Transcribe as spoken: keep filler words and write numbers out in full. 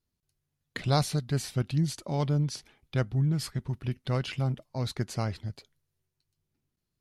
Klasse des Verdienstordens der Bundesrepublik Deutschland ausgezeichnet.